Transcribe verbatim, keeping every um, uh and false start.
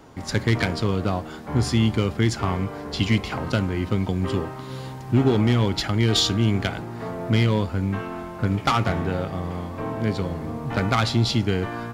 才可以感受得到，那是一个非常极具挑战的一份工作。如果没有强烈的使命感，没有很很大胆的呃那种胆大心细的